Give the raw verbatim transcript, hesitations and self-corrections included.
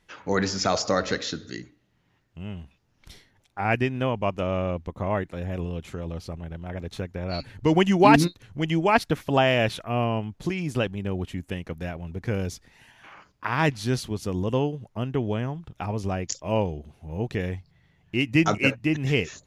or this is how Star Trek should be. Mm. I didn't know about the uh, Picard. They had a little trailer or something like that. I got to check that out. But when you watch mm-hmm. when you watch The Flash, um, please let me know what you think of that one, because I just was a little underwhelmed. I was like, oh, okay. It didn't it didn't hit.